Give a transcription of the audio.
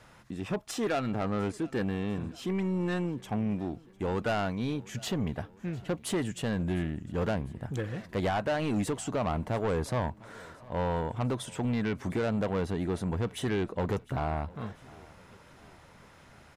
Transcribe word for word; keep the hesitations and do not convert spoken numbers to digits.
이제 협치라는 단어를 쓸 때는 힘 있는 정부, 여당이 주체입니다. 음. 협치의 주체는 늘 여당입니다. 네. 그러니까 야당이 의석수가 많다고 해서 어, 한덕수 총리를 부결한다고 해서 이것은 뭐 협치를 어겼다. 어.